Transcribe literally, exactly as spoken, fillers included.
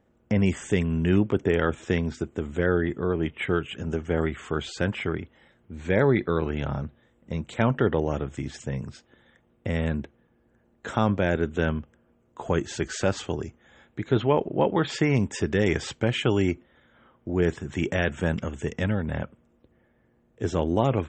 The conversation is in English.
anything new, but they are things that the very early church in the very first century, very early on, encountered a lot of these things and combated them quite successfully. Because what what we're seeing today, especially with the advent of the internet, is a lot of